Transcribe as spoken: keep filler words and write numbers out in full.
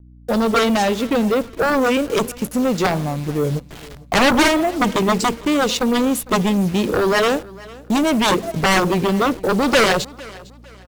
ona bir enerji gönderip o olayın etkisini canlandırıyorum. Ama bir yandan da gelecekte yaşamayı istediğim bir olaya yine bir dalga gönderip onu da yaşamak